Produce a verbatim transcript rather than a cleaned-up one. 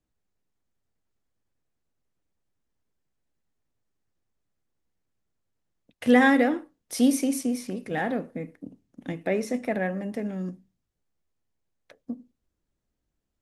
Claro, sí, sí, sí, sí, claro, que hay países que realmente no.